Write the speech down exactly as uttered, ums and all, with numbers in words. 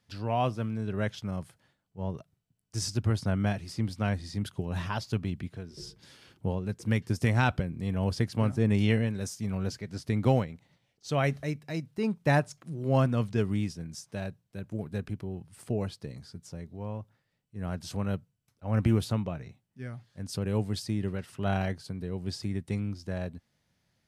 draws them in the direction of, well, this is the person I met. He seems nice. He seems cool. It has to be because, well, let's make this thing happen. You know, six months yeah. in, a year in, let's, you know, let's get this thing going. So I, I, I think that's one of the reasons that, that, that people force things. It's like, well, you know, I just want to, I want to be with somebody. Yeah. And so they oversee the red flags and they oversee the things that